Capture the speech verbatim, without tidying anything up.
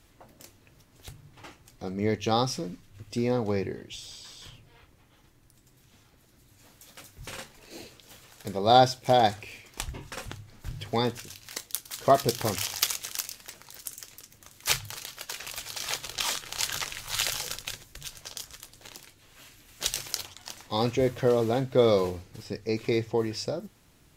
Amir Johnson, Dion Waiters. And the last pack, twenty. Carpet Pump. Andrei Korolenko. Is it A K forty-seven?